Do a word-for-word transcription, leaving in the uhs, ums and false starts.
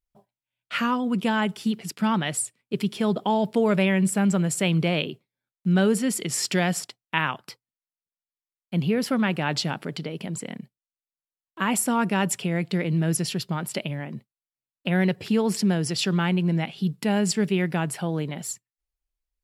How would God keep his promise if he killed all four of Aaron's sons on the same day? Moses is stressed out. And here's where my God shot for today comes in. I saw God's character in Moses' response to Aaron. Aaron appeals to Moses, reminding them that he does revere God's holiness.